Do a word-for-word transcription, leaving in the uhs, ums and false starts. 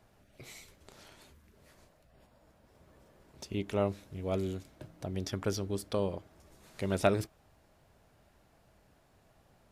Sí, claro, igual también siempre es un gusto que me salgas